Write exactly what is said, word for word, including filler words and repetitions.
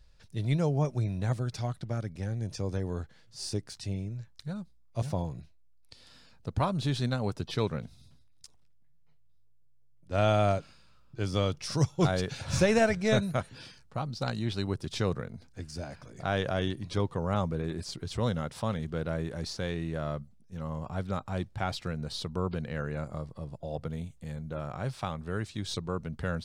And you know what we never talked about again until they were sixteen? Yeah. A yeah. phone. The problem's usually not with the children. That is a truth. I, Say that again. Problem's not usually with the children. Exactly. I, I joke around, but it's it's really not funny. But I, I say, uh, you know, I've not I pastor in the suburban area of, of Albany, and uh, I've found very few suburban parents